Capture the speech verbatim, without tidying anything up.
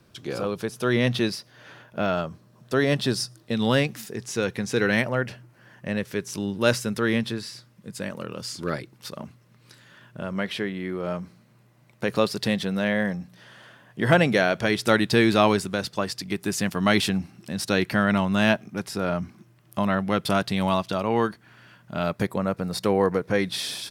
Yeah. So if it's three inches, um, three inches in length, it's uh, considered antlered, and if it's less than three inches, it's antlerless. Right. So uh, make sure you um, pay close attention there. And your hunting guide, page thirty-two, is always the best place to get this information and stay current on that. That's uh, on our website, T N wildlife dot org. Uh, pick one up in the store, but page